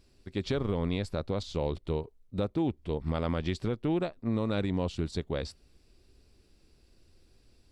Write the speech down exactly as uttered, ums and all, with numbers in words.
perché Cerroni è stato assolto da tutto, ma la magistratura non ha rimosso il sequestro.